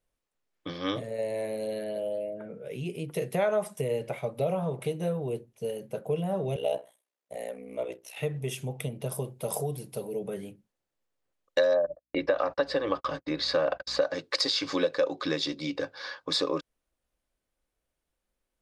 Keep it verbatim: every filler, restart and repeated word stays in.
اها. آه، ي- ت- تعرف ت- تحضرها وكده وتاكلها، ولا آه، ما بتحبش ممكن تاخد تخوض التجربة دي؟ آآ إذا أعطيتني مقادير س سأكتشف لك أكلة جديدة، وسأ